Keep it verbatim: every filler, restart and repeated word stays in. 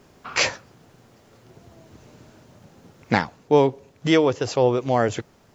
Now, we'll deal with this a little bit more as we